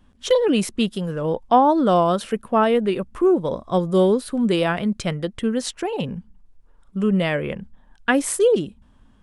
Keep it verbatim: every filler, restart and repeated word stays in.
Generally speaking, though, all laws require the approval of those whom they are intended to restrain. Lunarian: I see.